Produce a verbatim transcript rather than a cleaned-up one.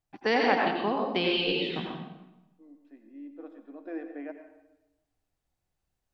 Ustedes platicó de eso. Mm, sí, pero si tú no te despegas